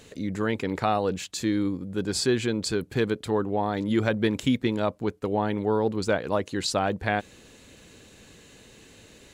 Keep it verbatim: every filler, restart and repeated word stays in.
you drink in college to the decision to pivot toward wine, you had been keeping up with the wine world? Was that like your side path?